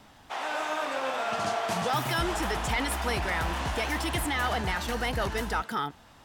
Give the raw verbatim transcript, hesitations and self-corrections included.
Welcome to the Tennis Playground. Get your tickets now at national bank open dot com.